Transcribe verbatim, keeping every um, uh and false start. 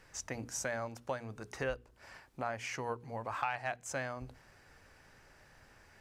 Distinct sounds, playing with the tip. Nice short, more of a hi-hat sound.